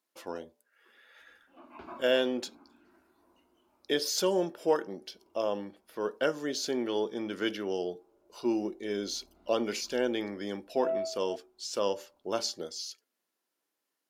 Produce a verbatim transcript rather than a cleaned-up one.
suffering. And it's so important um, for every single individual who is understanding the importance of selflessness